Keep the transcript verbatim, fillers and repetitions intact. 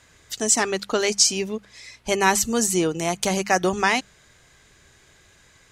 financiamento coletivo Renasce Museu, né, que arrecadou mais